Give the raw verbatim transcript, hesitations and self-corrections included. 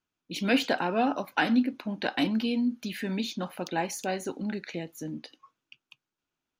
Ich möchte aber auf einige Punkte eingehen, die für mich noch vergleichsweise ungeklärt sind.